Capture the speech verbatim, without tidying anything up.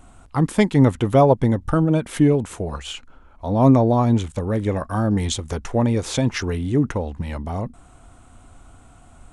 I'm thinking of developing a permanent field force, along the lines of the regular armies of the twentieth century you told me about.